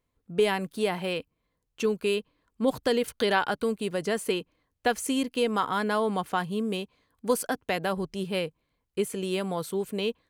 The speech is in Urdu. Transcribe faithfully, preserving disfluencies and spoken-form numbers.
بیان کیا ہے چونکہ مختلف قرأتوں کی وجہ سے تفسیر کے معانی و مفاہیم میں وسعت پیدا ہوتی ہے اس لیے موصوف نے